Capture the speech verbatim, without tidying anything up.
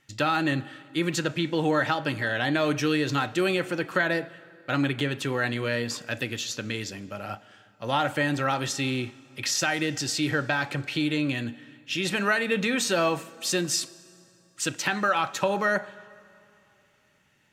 done, and even to the people who are helping her. And I know Julia's not doing it for the credit, but I'm going to give it to her anyways. I think it's just amazing. But uh, a lot of fans are obviously excited to see her back competing, and she's been ready to do so since September, October.